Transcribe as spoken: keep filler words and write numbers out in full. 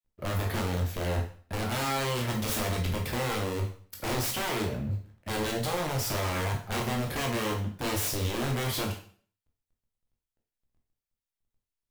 or the Korean Fair, and I had decided to become an Australian. And in doing so, I've uncovered this universal